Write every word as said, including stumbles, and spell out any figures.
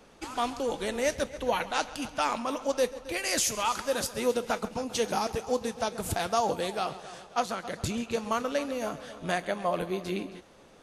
बंद हो गए ने ते तुहाडा कीता अमल उहदे किहड़े सुराख दे रस्ते उहदे तक पहुंचेगा ते उहदे तक फायदा होवेगा। असां क्या ठीक है मान लैने आ। मैं क्या मौलवी जी